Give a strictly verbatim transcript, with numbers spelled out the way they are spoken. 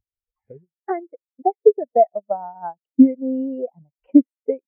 And this is a bit of a Q and A, an acoustic